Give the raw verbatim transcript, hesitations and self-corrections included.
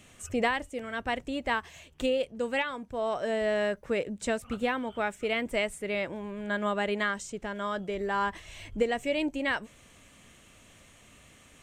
sfidarsi in una partita che dovrà un po', eh, que- ci auspichiamo qua a Firenze, essere una nuova rinascita, no? della, della Fiorentina.